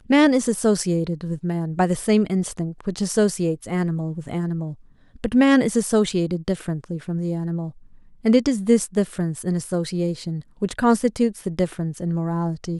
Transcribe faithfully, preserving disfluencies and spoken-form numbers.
Man is associated with man by the same instinct which associates animal with animal, but man is associated differently from the animal, and it is this difference in association which constitutes the difference in morality.